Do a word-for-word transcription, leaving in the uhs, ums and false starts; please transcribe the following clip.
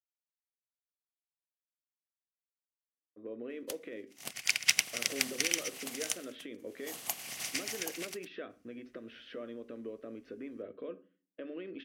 ואומרים, אוקיי, אנחנו מדברים על סוגיית הנשים, אוקיי? מה זה, מה זה אישה? נגיד סתם שואלים אותם באותם מצעדים והכל. הם אומרים,